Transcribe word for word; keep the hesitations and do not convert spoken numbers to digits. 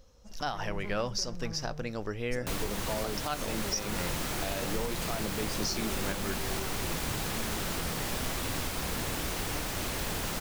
Oh, here we go. Something's happening over here. We're gonna follow a tunnel in this game. Uh, you're always trying to basically see remembered.